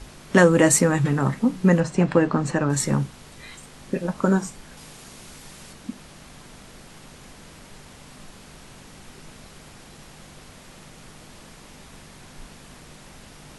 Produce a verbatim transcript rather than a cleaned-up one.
la duración es menor, ¿no? Menos tiempo de conservación. Pero los conoce.